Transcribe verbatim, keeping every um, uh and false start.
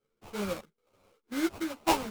是一句话